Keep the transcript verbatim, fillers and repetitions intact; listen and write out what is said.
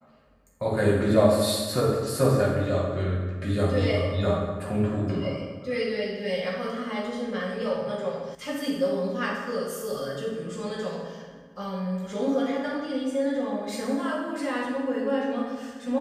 OK，比较色色彩比较对，比较比较比对较冲突，对吧？对对对对，然后它还就是蛮有那种它自己的文化特色的，就比如说那种，嗯，融合它当地的一些那种神话故事啊，什么鬼怪，什么